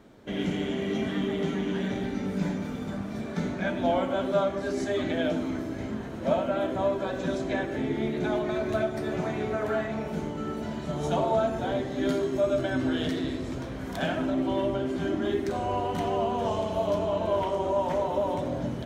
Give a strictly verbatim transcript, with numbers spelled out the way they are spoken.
And Lord, I'd love to see him, but I know that just can't be out and left in Wheelering. So I thank you for the memories and the moments to recall.